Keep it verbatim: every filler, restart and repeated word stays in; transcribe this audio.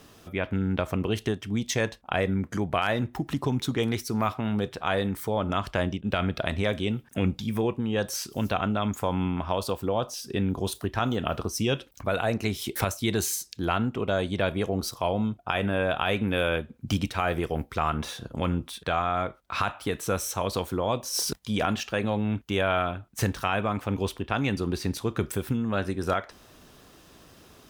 Wir hatten davon berichtet, WeChat einem globalen Publikum zugänglich zu machen mit allen Vor- und Nachteilen, die damit einhergehen. Und die wurden jetzt unter anderem vom House of Lords in Großbritannien adressiert, weil eigentlich fast jedes Land oder jeder Währungsraum eine eigene Digitalwährung plant. Und da hat jetzt das House of Lords die Anstrengungen der Zentralbank von Großbritannien so ein bisschen zurückgepfiffen, weil sie gesagt